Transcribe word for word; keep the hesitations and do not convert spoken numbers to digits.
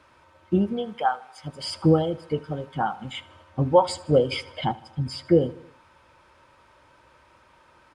Evening gowns have a squared decolletage, a wasp waist cut and skirt.